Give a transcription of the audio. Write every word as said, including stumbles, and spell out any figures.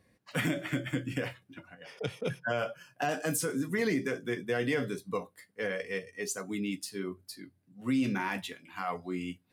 yeah, no, yeah. Uh, and, and so really the, the, the idea of this book uh, is that we need to to reimagine how we